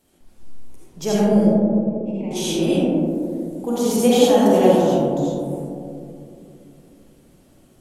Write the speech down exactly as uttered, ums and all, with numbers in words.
Jammu i Caixmir consisteixen en tres regions.